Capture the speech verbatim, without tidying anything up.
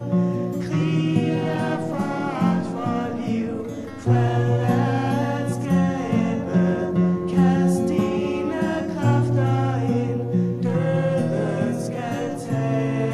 Kriegerfahrt for liv, fællesskabet, kast dine kræfter ind, døden skal tage.